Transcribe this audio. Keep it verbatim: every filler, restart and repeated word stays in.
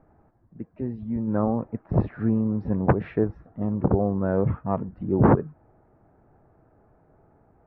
because you know its dreams and wishes and will know how to deal with